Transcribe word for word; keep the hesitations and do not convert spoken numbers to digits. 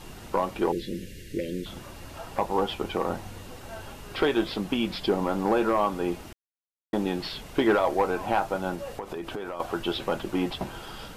bronchioles and lungs, upper respiratory. Traded some beads to him, and later on the Indians figured out what had happened and what they traded off for just a bunch of beads.